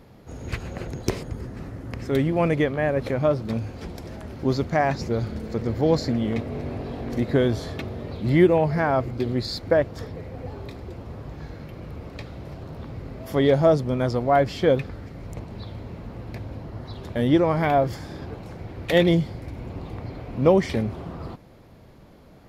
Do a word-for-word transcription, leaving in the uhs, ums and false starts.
So you want to get mad at your husband, who's a pastor, for divorcing you because you don't have the respect for your husband as a wife should, and you don't have any notion